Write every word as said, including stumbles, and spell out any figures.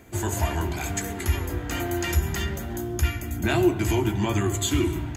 for Farmer Patrick. Now a devoted mother of two,